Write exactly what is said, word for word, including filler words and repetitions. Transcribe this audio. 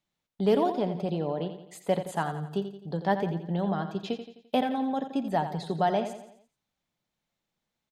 Le ruote anteriori, sterzanti, dotate di pneumatici, erano ammortizzate su balestre